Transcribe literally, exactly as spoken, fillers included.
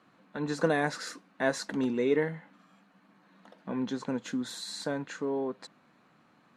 I'm just gonna ask ask me later. I'm just gonna choose central.